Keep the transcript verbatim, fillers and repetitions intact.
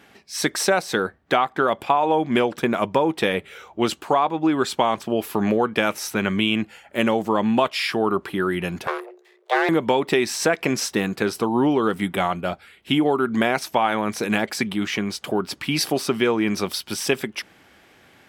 successor, Doctor Apollo Milton Obote, was probably responsible for more deaths than Amin and over a much shorter period in time. During Obote's second stint as the ruler of Uganda, he ordered mass violence and executions towards peaceful civilians of specific tribes